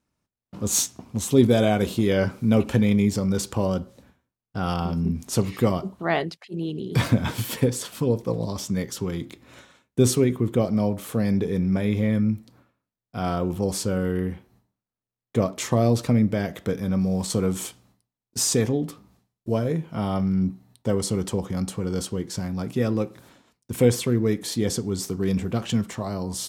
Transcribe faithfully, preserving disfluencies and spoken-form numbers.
let's let's leave that out of here. No paninis on this pod. Um, so we've got Brand Panini Festival of the Lost next week. This week we've got An Old Friend in Mayhem. Uh, we've also got Trials coming back, but in a more sort of settled way. Um, they were sort of talking on Twitter this week saying like, yeah, look, the first three weeks, yes, it was the reintroduction of Trials,